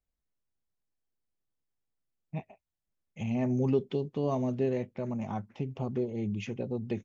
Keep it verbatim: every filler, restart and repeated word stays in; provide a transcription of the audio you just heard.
হ্যাঁ, হ্যাঁ, মূলত তো আমাদের একটা মানে আর্থিকভাবে এই বিষয়টা তো দেখ